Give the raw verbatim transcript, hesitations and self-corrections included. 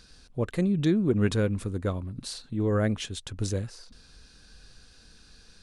What can you do in return for the garments you are anxious to possess?